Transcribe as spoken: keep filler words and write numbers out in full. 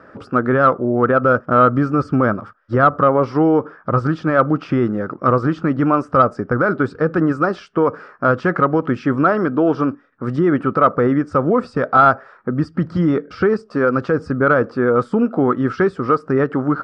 собственно говоря, у ряда э, бизнесменов. Я провожу различные обучения, различные демонстрации и так далее. То есть это не значит, что э, человек, работающий в найме, должен в девять утра появиться в офисе, а без пяти шесть начать собирать сумку и в шесть уже стоять у выхода.